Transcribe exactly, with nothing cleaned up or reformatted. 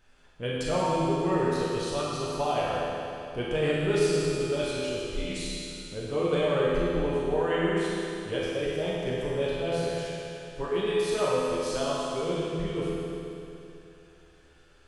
And tell them the words of the sons of fire, that they have listened to the message of peace, and though they are a people of warriors, yet they thank him for that message, for in itself it sounds good and beautiful.